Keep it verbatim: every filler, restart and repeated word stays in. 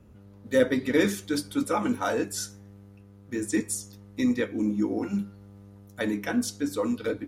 Der Begriff des Zusammenhalts besitzt in der Union eine ganz besondere Bedeutung.